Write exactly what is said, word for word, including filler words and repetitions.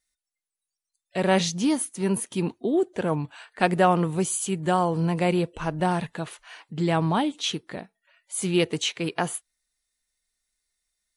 Рождественским утром, когда он восседал на горе подарков для мальчика, с веточкой